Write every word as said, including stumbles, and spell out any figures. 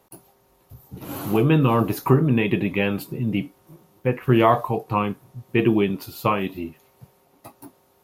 Women are discriminated against in the patriarchal-type Bedouin society.